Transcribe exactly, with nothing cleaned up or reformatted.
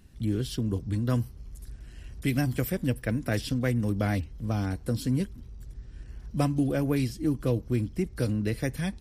giữa xung đột Biển Đông. Việt Nam cho phép nhập cảnh tại sân bay Nội Bài và Tân Sơn Nhất. Bamboo Airways yêu cầu quyền tiếp cận để khai thác